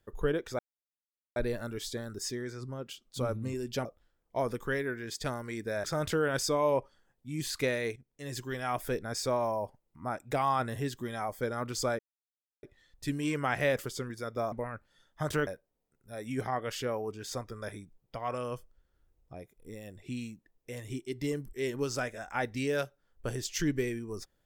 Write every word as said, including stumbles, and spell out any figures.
a critic because I, I didn't understand the series as much. So mm-hmm. I immediately jumped. Oh, the creator is telling me that Hunter, and I saw Yusuke in his green outfit, and I saw my Gon in his green outfit, and I was just like, to me in my head, for some reason, I thought Barn Hunter, uh, Yu Hakusho was just something that he thought of, like, and he and he it didn't. It was like an idea, but his true baby was